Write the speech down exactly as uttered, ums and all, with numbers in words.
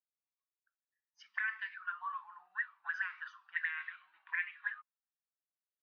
Si tratta di una monovolume basata su pianale e meccanica